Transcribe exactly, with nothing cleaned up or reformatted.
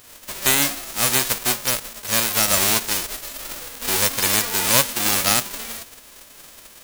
tem a audiência pública realizada ontem, o requerimento do nosso mandato,